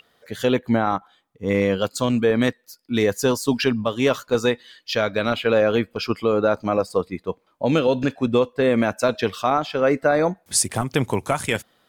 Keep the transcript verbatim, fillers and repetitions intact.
כחלק מהרצון באמת לייצר סוג של בריח כזה, שההגנה של היריב פשוט לא יודעת מה לעשות איתו. עומר, עוד נקודות מהצד שלך שראית היום? סיכמתם כל כך יפה.